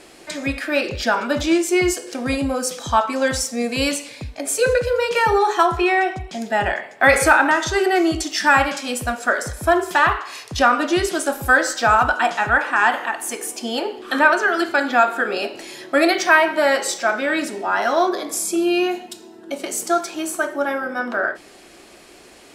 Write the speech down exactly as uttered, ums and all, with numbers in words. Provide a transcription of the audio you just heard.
Recreate Jamba Juice's three most popular smoothies and see if we can make it a little healthier and better. All right, so I'm actually gonna need to try to taste them first. Fun fact, Jamba Juice was the first job I ever had at sixteen, and that was a really fun job for me. We're gonna try the Strawberries Wild and see if it still tastes like what I remember.